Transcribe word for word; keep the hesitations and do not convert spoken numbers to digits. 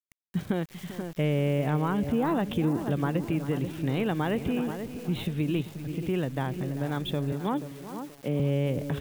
אמרתי, יאללה, כאילו, למדתי את זה לפני, למדתי בשבילי, רציתי לדעת, אני בן אדם שאוהב ללמוד.